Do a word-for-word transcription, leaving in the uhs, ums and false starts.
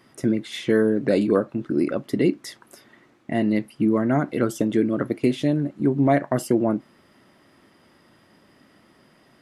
to make sure that you are completely up to date. And if you are not, it'll send you a notification. You might also want